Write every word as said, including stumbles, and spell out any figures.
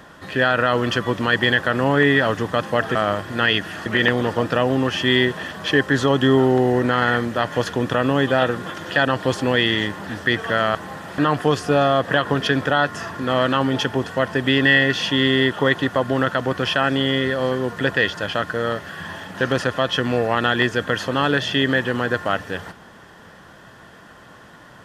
Chiar au început mai bine ca noi, au jucat foarte naiv. Bine unul contra unul și, și episodul a, a fost contra noi, dar chiar n-am fost noi un pic... N-am fost uh, prea concentrat, n-am început foarte bine și cu echipa bună ca Botoșani o plătește, așa că trebuie să facem o analiză personală și mergem mai departe.